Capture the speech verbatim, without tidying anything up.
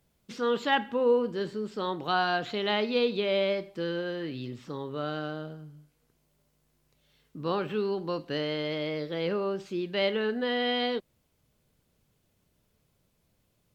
Son chapeau dessous son bras, chez la yéyette, il s'en va. Bonjour beau-père et aussi belle mère.